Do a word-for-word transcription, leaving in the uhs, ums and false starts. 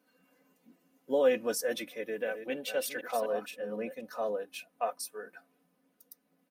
Lloyd was educated at Winchester College and Lincoln College, Oxford.